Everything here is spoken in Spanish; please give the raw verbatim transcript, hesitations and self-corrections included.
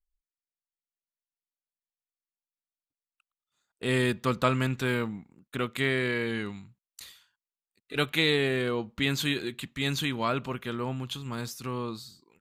Eh, totalmente. Creo que creo que o pienso, i- que pienso igual porque luego muchos maestros